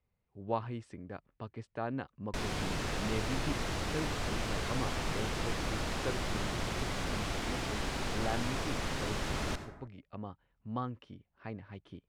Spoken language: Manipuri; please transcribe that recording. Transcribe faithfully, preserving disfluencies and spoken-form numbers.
ꯋꯥꯍꯩꯁꯤꯡꯗ ꯄꯥꯀꯤꯁꯇꯥꯟꯅ ꯃꯈꯣꯏꯒꯤ ꯅꯦꯚꯤꯒꯤ ꯁꯔꯨꯛ ꯑꯃ ꯑꯣꯏꯊꯣꯛꯈꯤ ꯁꯔꯨꯛ ꯂꯥꯟꯃꯤꯒꯤ ꯁꯔꯨꯛ ꯑꯣꯏꯊꯣꯛꯄꯒꯤ ꯑꯃ ꯃꯥꯡꯈꯤ ꯍꯥꯏꯅ ꯍꯥꯏꯈꯤ꯫